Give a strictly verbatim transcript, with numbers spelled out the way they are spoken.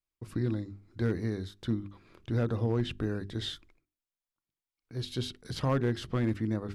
feeling there is to to have the Holy Spirit. Just it's just it's hard to explain if you never